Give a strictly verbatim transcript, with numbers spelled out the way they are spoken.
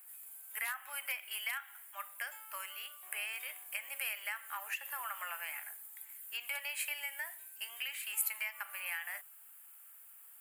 ഗ്രാമ്പൂവിൻ്റെ ഇല, മൊട്ട്, തൊലി, വേര് എന്നിവയെല്ലാം ഔഷധ ഗുണമുള്ളവയാണ്. ഇന്തോനേഷ്യയിൽ നിന്ന് ഇംഗ്ലീഷ് ഈസ്റ്റ് ഇന്ത്യ കമ്പനിയാണ്